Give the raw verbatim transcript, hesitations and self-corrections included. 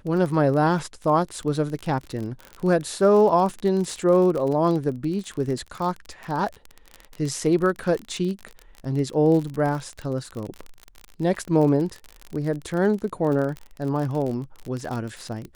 One of my last thoughts was of the captain, who had so often strode along the beach with his cocked hat, his saber-cut cheek, and his old brass telescope. Next moment, we had turned the corner, and my home was out of sight.